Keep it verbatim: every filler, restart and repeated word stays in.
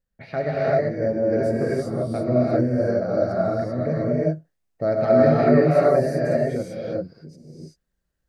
حاجة مدرسة الرسم اتعلمها على على اسمها كمانجا، فاتعلمت حاجة بسيطة بس مش